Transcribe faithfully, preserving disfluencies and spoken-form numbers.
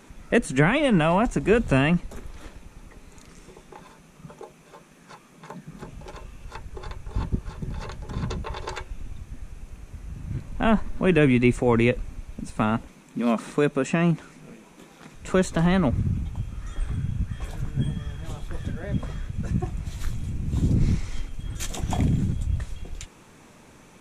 It's draining though, that's a good thing. Ah, we W D forty it. It's fine. You want to flip a Shane? Twist the handle.